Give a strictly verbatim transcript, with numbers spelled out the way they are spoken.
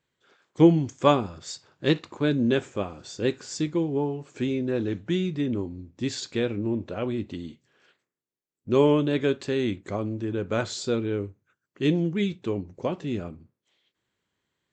Cum fas, etque nefas, exigo fine libidinum discernunt avidi. Non ego te candida basserio, in vitum quatiam.